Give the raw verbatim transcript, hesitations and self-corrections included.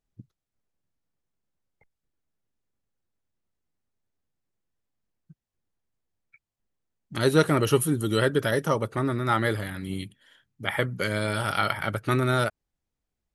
عايز اقول لك انا بشوف الفيديوهات بتاعتها وبتمنى ان انا اعملها يعني. بحب آه، آه، بتمنى ان انا